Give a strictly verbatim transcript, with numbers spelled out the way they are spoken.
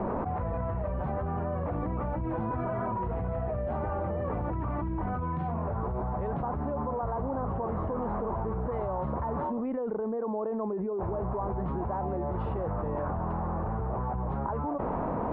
El remero moreno me dio el vuelto antes de darle el billete. Algunos